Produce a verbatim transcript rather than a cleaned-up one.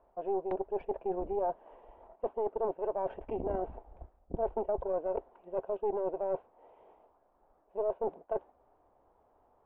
a žijú vieru pre všetkých ľudí a ja som jej potom zveroval všetkých nás. Ja som ďakoval za, za každého jedného z vás. Zveroval som tak